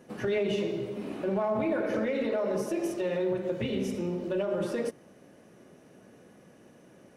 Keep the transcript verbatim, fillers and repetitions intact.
creation. And while we are created on the sixth day with the beast, and the number six